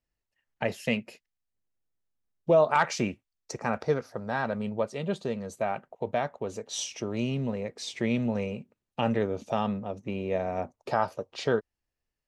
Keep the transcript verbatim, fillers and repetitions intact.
I think, well, actually, to kind of pivot from that, I mean, what's interesting is that Quebec was extremely, extremely under the thumb of the uh, Catholic Church.